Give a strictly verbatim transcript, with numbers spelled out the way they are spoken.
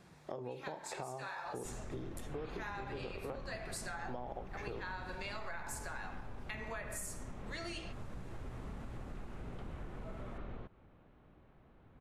A robot car would be able to have a full diaper style, and we have a male wrap style. And what's really